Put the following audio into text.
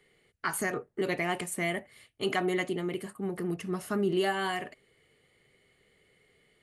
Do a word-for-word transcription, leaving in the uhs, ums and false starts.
hacer lo que tenga que hacer. En cambio, en Latinoamérica es como que mucho más familiar.